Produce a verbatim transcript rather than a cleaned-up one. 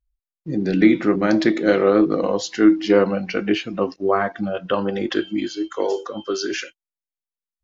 In the late Romantic era, the Austro-German tradition of Wagner dominated music hall composition.